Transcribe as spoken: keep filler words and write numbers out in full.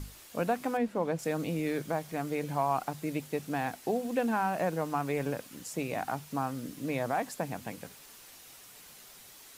Och där kan man ju fråga sig om E U verkligen vill ha att det är viktigt med orden här eller om man vill se att man mer verkstad helt enkelt.